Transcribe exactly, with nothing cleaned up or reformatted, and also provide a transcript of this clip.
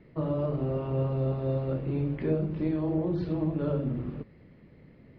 رسلا